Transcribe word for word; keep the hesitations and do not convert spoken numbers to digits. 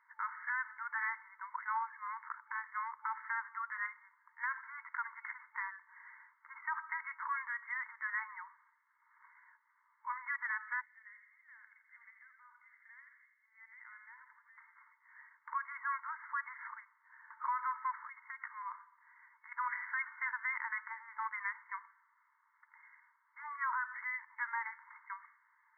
Un fleuve d'eau de la vie. Donc l'ange montre à Jean un fleuve d'eau de la vie, limpide comme du cristal, qui sortait du trône de Dieu et de l'agneau. Au milieu de la place de la ville, sur les deux bords du fleuve, il y avait un arbre de vie, produisant douze fois des fruits, rendant son fruit chaque mois, et dont les feuilles servaient à la guérison des nations. Il n'y aura plus de malédiction.